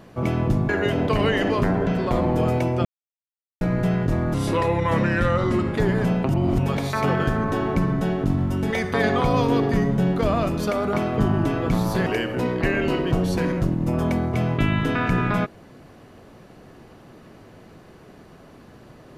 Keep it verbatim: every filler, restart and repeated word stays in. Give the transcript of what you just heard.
Toivonut lauantai, saunan jälkeen luullassani, miten ootinkaan saada kuulla selvyn Elviksen.